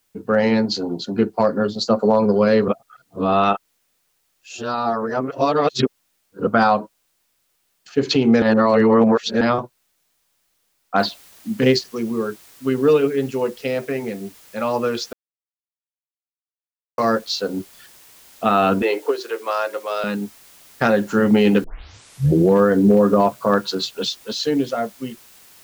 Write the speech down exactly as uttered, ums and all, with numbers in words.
brands and some good partners and stuff along the way. But uh, about fifteen minutes earlier we're now. I basically we were we really enjoyed camping and and all those things. Arts and uh, the inquisitive mind of mine kind of drew me into more and more golf carts as, as, as soon as I we